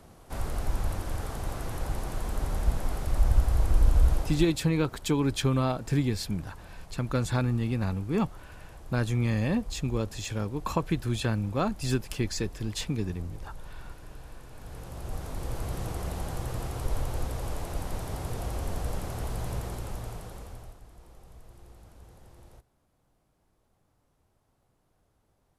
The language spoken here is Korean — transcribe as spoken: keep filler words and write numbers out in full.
디제이 천이가 그쪽으로 전화 드리겠습니다. 잠깐 사는 얘기 나누고요. 나중에 친구가 드시라고 커피 두 잔과 디저트 케이크 세트를 챙겨드립니다.